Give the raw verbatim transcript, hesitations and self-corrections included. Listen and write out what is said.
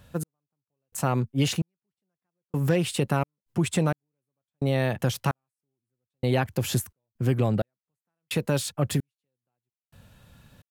Sam, jeśli wejście tam, pójście na nie też tak, jak to wszystko wygląda. Się też oczywiście